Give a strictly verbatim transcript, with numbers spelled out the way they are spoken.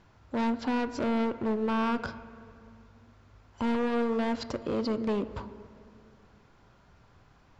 Grandfather remarked, "I will left it limp."